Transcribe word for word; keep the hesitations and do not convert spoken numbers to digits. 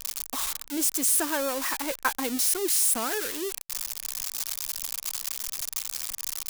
Oh, Mister Cyril, I, I, I'm so sorry.